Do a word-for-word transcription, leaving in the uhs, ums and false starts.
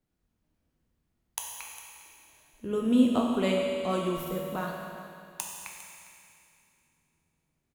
Lomi okle oyu fekpa.